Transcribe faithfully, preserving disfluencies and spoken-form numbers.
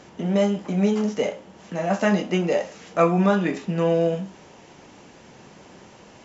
it meant it means that like last time they think that a woman with no